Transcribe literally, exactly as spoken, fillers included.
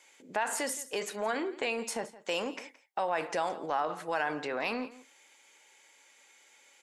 that's just, it's one thing to think, oh, I don't love what I'm doing.